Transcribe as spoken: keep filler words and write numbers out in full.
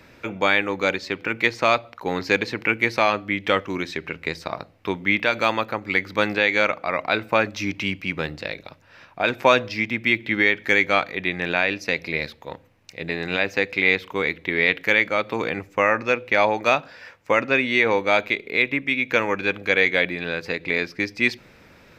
Bind होगा receptor के साथ, कौन से रिसेप्टर के साथ, बीटा टू रिसेप्टर के साथ। तो बीटा गामा कम्प्लेक्स बन जाएगा और अल्फा जीटीपी बन जाएगा। अल्फा जीटीपी एक्टिवेट करेगा एडेनिलाइल साइक्लेज को, एडेनिलाइल साइक्लेज को एक्टिवेट करेगा। तो इन फर्दर क्या होगा, फर्दर ये होगा कि एटीपी की कन्वर्जन करेगा एडेनिलाइल साइक्लेज किस चीज़